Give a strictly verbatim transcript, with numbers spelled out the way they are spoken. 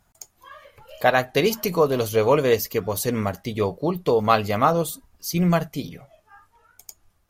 Característico de los revólveres que poseen martillo oculto o mal llamados "sin martillo".